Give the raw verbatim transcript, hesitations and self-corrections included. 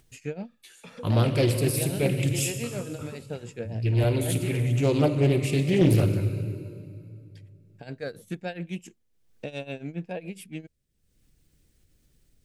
çalışıyor. Amerika işte süper güç. Oynamaya çalışıyor yani. Dünyanın süper gücü olmak böyle bir şey değil mi zaten? Kanka süper güç, e, müper güç bir